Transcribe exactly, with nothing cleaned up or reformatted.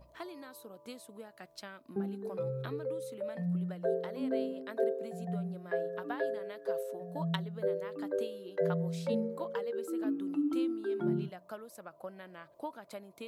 hali n'a sɔrɔ te suguya ka ca Mali kɔnɔ. Amadou Sulemani Kulibali ale yɛrɛ ye entreprise dɔ ɲɛmaa ye. A b'a yira na k'a fɔ ko ale bɛna n'a ka te ye ka bɔ Chine, ko ale bɛ se ka don ni te min ye Mali la kalo saba kɔnɔna na, ko ka ca ni te